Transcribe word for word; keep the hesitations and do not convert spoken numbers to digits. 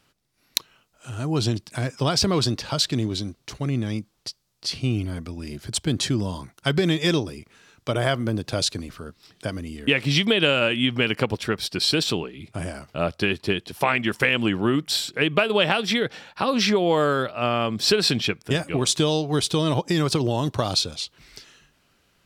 I wasn't, I, the last time I was in Tuscany was in twenty nineteen, I believe. It's been too long. I've been in Italy, but I haven't been to Tuscany for that many years. Yeah, because you've made a you've made a couple trips to Sicily. I have uh, to, to to find your family roots. Hey, by the way, how's your how's your um, citizenship thing yeah, going? we're still we're still in. A, you know, it's a long process.